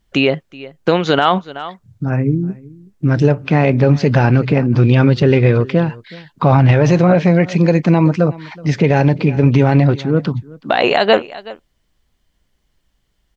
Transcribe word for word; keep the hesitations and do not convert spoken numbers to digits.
है। तुम सुनाओ सुनाओ। भाई मतलब क्या एकदम से गानों के दुनिया में चले गए हो क्या? कौन है वैसे तुम्हारा फेवरेट सिंगर इतना मतलब जिसके गानों की एकदम दीवाने हो चुके हो तुम? भाई अगर